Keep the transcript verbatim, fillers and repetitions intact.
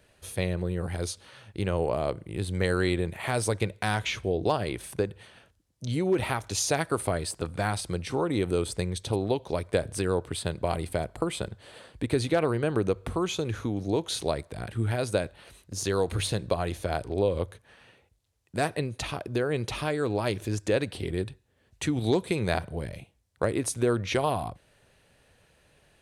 family or has, you know, uh, is married and has like an actual life, that you would have to sacrifice the vast majority of those things to look like that zero percent body fat person. Because you got to remember, the person who looks like that, who has that zero percent body fat look, that enti- their entire life is dedicated to looking that way, right? It's their job.